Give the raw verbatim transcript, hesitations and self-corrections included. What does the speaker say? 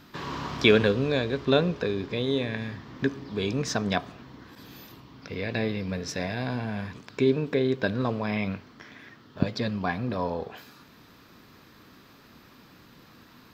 chịu ảnh hưởng rất lớn từ cái nước biển xâm nhập. Thì ở đây thì mình sẽ kiếm cái tỉnh Long An ở trên bản đồ.